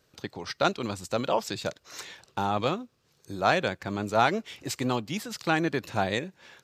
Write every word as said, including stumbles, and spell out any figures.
Trikot stand und was es damit auf sich hat. Aber leider kann man sagen, ist genau dieses kleine Detail